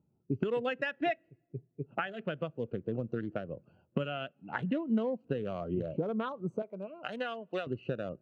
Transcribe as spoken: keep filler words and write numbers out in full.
You still don't like that pick? I like my Buffalo pick. They won thirty-five oh. But uh, I don't know if they are yet. Shut them out in the second half. I know. Well, the shutout.